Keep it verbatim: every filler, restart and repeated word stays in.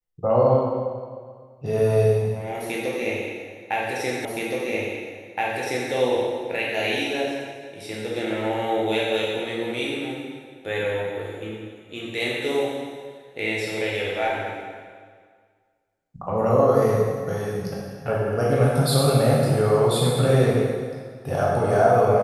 No, eh, No, siento que a veces siento que a veces siento recaídas y siento que no voy a poder conmigo mismo, pero pues in- intento eh, sobrellevarlo. no, bro, eh, pues, recuerda que no estás solo en esto. Yo siempre te he apoyado.